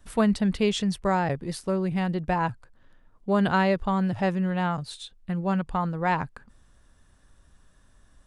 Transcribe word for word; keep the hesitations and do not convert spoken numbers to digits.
When temptation's bribe is slowly handed back, one eye upon the heaven renounced, and one upon the rack.